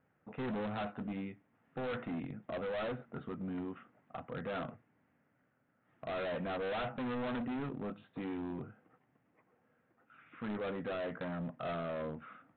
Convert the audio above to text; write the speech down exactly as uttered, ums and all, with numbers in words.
cable has to be four T, otherwise this would move up or down. Alright, now the last thing we want to do, let's do free body diagram of